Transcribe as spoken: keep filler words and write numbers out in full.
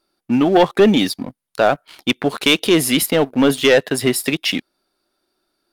no organismo, tá? E por que que existem algumas dietas restritivas?